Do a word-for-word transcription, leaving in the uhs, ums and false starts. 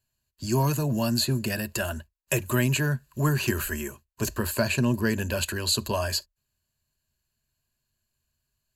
You're the ones who get it done. At Grainger, we're here for you with professional-grade industrial supplies.